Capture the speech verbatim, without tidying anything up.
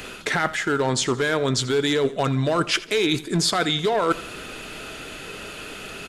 captured on surveillance video on March eighth inside a yard